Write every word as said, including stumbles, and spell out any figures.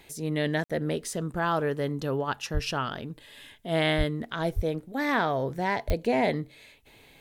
You know, nothing makes him prouder than to watch her shine. And I think, wow, that again,